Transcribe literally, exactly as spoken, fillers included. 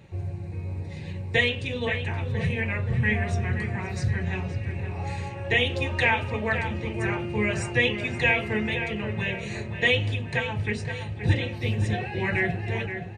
Thank you, Lord God, for hearing our prayers and our cries for help. Thank you, God, for working things out for us. Thank you, God, for making a way. Thank you, God, for putting things in order.